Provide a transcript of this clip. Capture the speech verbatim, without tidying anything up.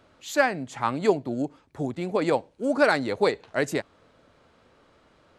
擅长用毒，普丁会用，乌克兰也会，而且。